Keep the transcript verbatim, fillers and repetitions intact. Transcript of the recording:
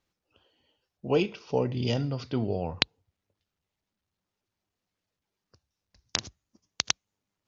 Wait for the end of the war.